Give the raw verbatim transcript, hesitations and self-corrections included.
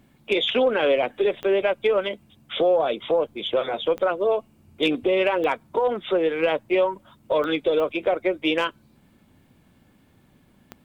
que es una de las tres federaciones, FOA y FOSTI son las otras dos, que integran la Confederación Ornitológica Argentina,